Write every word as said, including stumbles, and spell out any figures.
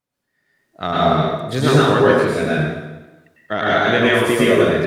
Um, just not worth it for them. Right? I don't feel that